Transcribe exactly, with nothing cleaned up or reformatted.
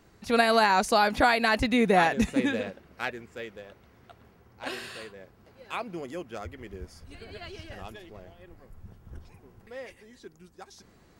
when I laugh, so I'm trying not to do that. I didn't say that. I didn't say that. I didn't say that. Yeah. I'm doing your job. Give me this. Yeah, yeah, yeah, yeah. No, I'm just playing. Man, you should do. Y'all should.